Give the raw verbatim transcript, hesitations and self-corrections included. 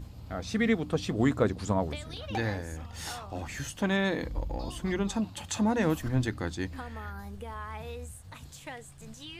십일 위부터 십오 위까지 구성하고 있습니다. 네, 어, 휴스턴의 어, 승률은 참 처참하네요. 지금 현재까지.